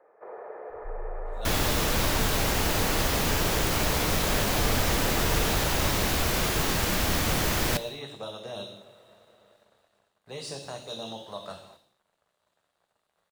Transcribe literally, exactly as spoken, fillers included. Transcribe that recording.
تاريخ بغداد ليست هكذا مطلقة.